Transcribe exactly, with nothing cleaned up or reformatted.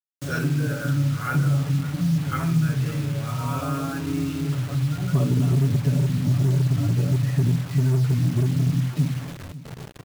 صل على محمد وآله وصحبه